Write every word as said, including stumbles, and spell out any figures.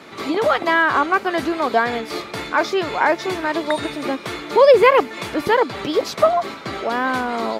You know what? Nah, I'm not gonna do no diamonds. Actually, actually, might as well get some diamonds. Holy, is that a is that a beach ball? Wow.